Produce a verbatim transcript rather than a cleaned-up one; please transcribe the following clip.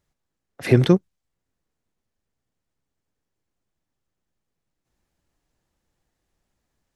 فهمته؟